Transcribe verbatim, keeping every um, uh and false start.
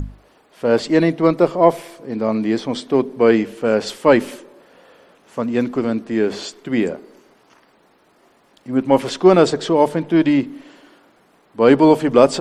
vers eenentwintig af, en dan lees ons tot by vers vyf van eerste Korintiërs twee. Jy moet maar verskoon as ek so af en toe die Bybel of die bladsy